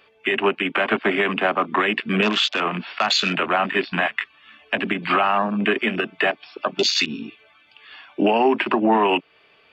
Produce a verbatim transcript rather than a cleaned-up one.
It would be better for him to have a great millstone fastened around his neck and to be drowned in the depth of the sea. Woe to the world